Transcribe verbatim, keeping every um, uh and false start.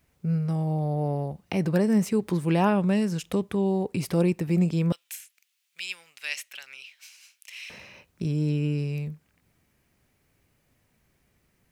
Но е добре да не си го позволяваме, защото историите винаги имат минимум две страни. И